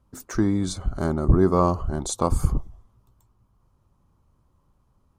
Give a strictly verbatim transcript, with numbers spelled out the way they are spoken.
with trees and a river and stuff.